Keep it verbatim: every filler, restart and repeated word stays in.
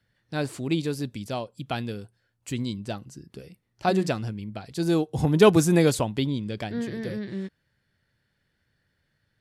那福利就是比照一般的军营这样子，对，他就讲得很明白，就是我们就不是那个爽兵营的感觉，对。嗯嗯嗯